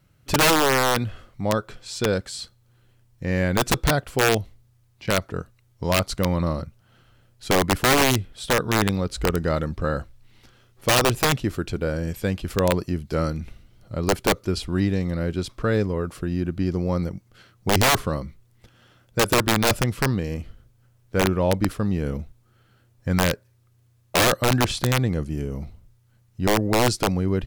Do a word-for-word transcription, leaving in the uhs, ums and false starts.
Today we're in Mark six, and it's a packed full chapter. Lots going on. So before we start reading, let's go to God in prayer. Father, thank you for today. Thank you for all that you've done. I lift up this reading, and I just pray, Lord, for you to be the one that we hear from, that there be nothing from me, that it would all be from you, and that our understanding of you, your wisdom, we would